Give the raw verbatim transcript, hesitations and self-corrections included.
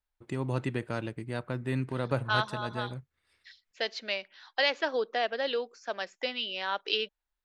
होती है वो बहुत ही बेकार लगेगी, आपका दिन पूरा हाँ बर्बाद हाँ चला हाँ, जाएगा। सच में। और ऐसा होता है, पता है, लोग समझते नहीं है। आप एक